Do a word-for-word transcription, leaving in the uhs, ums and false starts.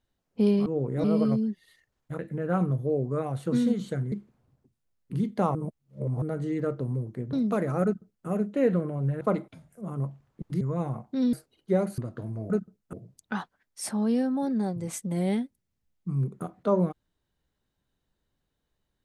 へえ。そう、いや、だからや値段の方が初うん。心者にギターの同じだと思うけど、やっうん。ぱりある、ある程度のね、やっぱりあのギターはうん。安だと思う。あ、そういうもんなんですね。うん、あ、多分